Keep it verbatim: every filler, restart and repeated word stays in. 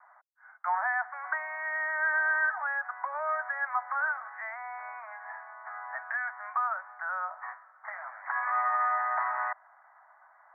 Gonna have some beer with the boys in my blue jeans and do some butt stuff.